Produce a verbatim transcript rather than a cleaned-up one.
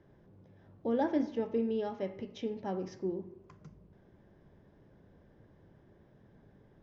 Olaf is dropping me off at Pei Chun Public School